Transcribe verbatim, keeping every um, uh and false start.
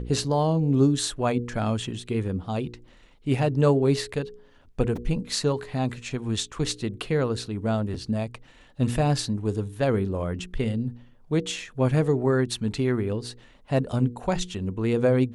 His long, loose white trousers gave him height. He had no waistcoat, but a pink silk handkerchief was twisted carelessly round his neck and fastened with a very large pin, which, whatever were its materials, had unquestionably a very